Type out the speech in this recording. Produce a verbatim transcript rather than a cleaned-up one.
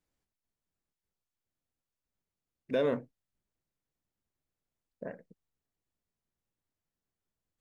Değil mi? Yani